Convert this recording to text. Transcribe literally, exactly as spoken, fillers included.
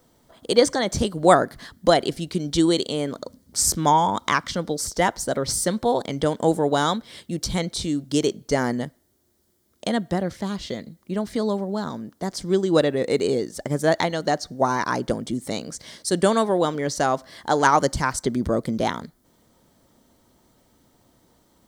It is going to take work, but if you can do it in small, actionable steps that are simple and don't overwhelm, you tend to get it done in a better fashion. You don't feel overwhelmed. That's really what it, it is, because I know that's why I don't do things. So don't overwhelm yourself. Allow the task to be broken down.